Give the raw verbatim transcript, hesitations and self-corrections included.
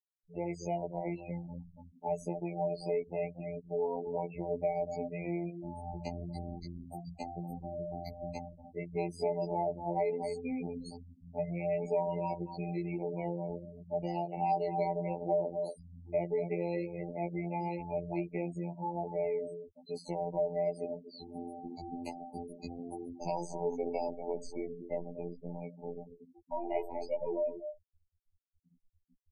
Day celebration. I simply want to say thank you for what you're about to do. It gives some of our brightest students a hands-on opportunity to learn about how their government works every day and every night on weekends and holidays to serve our residents. Council is about what student government is doing for them.